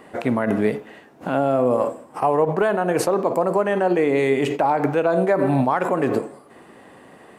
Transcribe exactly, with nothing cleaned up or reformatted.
ಹಾಕಿ ಮಾಡಿದ್ವಿ. ಅವರೊಬ್ಬರೇ ನನಗೆ ಸ್ವಲ್ಪ ಕೊನೆ ಕೊನೆಯಲ್ಲಿ ಇಷ್ಟ ಆಗದಿರಂಗೆ ಮಾಡ್ಕೊಂಡಿದ್ದು.